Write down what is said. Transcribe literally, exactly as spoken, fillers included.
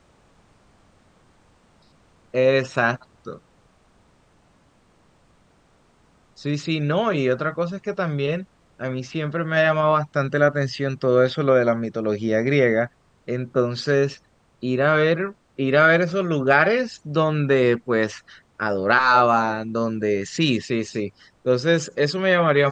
Exacto. Sí, sí, no, y otra cosa es que también a mí siempre me ha llamado bastante la atención todo eso, lo de la mitología griega. Entonces, ir a ver, ir a ver esos lugares donde pues adoraban, donde sí, sí, sí. Entonces, eso me llamaría